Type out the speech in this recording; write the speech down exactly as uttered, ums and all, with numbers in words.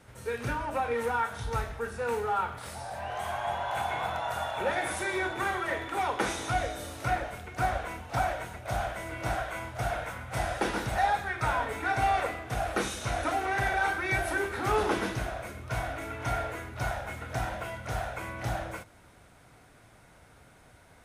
Then nobody rocks like Brazil rocks. Let's see you prove it. Go. Hey, hey, hey, hey, hey, hey, hey. Everybody, come on. Don't worry about being too cool.